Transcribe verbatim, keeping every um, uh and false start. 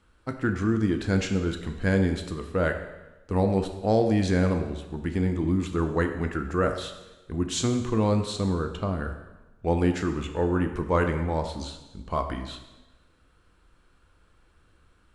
Doctor drew the attention of his companions to the fact that almost all these animals were beginning to lose their white winter dress and would soon put on summer attire, while nature was already providing mosses and poppies.